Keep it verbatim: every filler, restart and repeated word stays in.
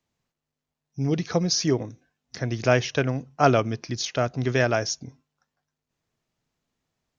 Nur die Kommission kann die Gleichstellung aller Mitgliedstaaten gewährleisten.